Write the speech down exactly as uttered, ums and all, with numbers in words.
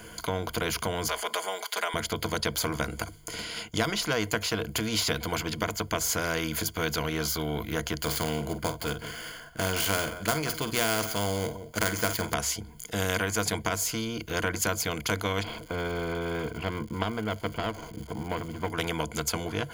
która jest szkołą zawodową, która ma kształtować absolwenta. Ja myślę, i tak się, oczywiście, to może być bardzo passé i wszyscy powiedzą, Jezu, jakie to są głupoty, że dla mnie studia są realizacją pasji. Realizacją pasji, realizacją czegoś, że mamy na to czas, to może być w ogóle niemodne, co mówię,